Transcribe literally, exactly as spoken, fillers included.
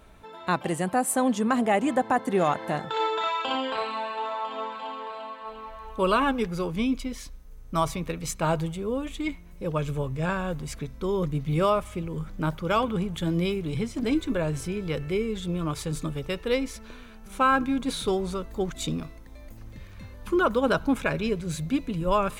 A apresentação de Margarida Patriota. Olá, amigos ouvintes. Nosso entrevistado de hoje é o advogado, escritor, bibliófilo, natural do Rio de Janeiro e residente em Brasília desde mil novecentos e noventa e três, Fábio de Souza Coutinho. Fundador da Confraria dos Bibliófilos